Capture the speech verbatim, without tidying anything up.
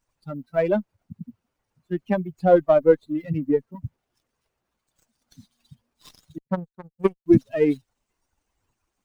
ton trailer, so it can be towed by virtually any vehicle. It comes complete with a